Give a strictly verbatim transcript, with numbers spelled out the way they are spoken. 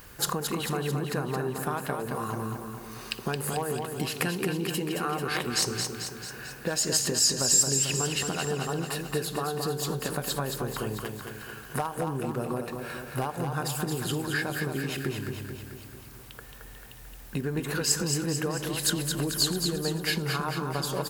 Jetzt konnte ich meine Mutter, meinen Vater umarmen. Mein Freund, ich kann ihn nicht in die Arme schließen. Das ist es, was mich manchmal an den Rand des Wahnsinns und der Verzweiflung bringt. Warum, lieber Gott, warum hast du mich so geschaffen, wie ich bin? Liebe Mitchristen, hier wird deutlich zu, wozu wir Menschen haben, was oft